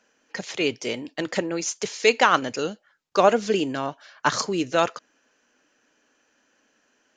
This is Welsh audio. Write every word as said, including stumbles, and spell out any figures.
cyffredin yn cynnwys diffyg anadl, gorflino a chwyddo'r